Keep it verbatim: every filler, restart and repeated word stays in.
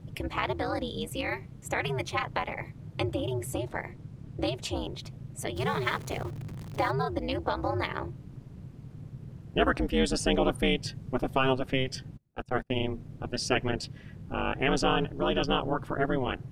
Compatibility easier, starting the chat better, and dating safer. They've changed, so you don't have to. Download the new Bumble now. Never confuse a single defeat with a final defeat. That's our theme of this segment. Uh, Amazon really does not work for everyone.